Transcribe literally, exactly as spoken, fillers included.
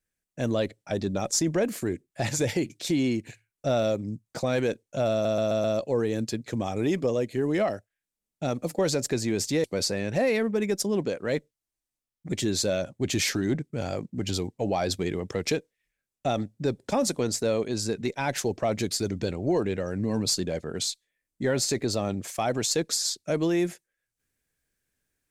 And like, I did not see breadfruit as a key um, climate uh, oriented commodity, but like, here we are. Um, of course, that's because U S D A by saying, hey, everybody gets a little bit, right? Which is uh, which is shrewd, uh, which is a, a wise way to approach it. Um, the consequence, though, is that the actual projects that have been awarded are enormously diverse. Yardstick is on five or six, I believe.